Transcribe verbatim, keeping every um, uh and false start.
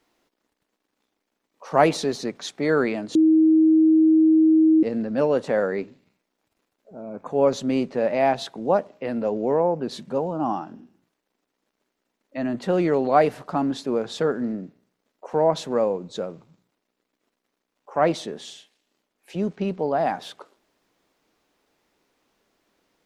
crisis experience in the military uh, caused me to ask, what in the world is going on? And until your life comes to a certain crossroads of crisis, few people ask,